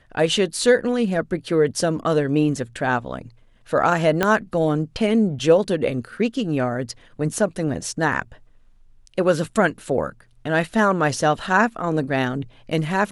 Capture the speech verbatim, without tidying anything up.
I should certainly have procured some other means of traveling, for I had not gone ten jolted and creaking yards when something went snap. It was a front fork, and I found myself half on the ground and half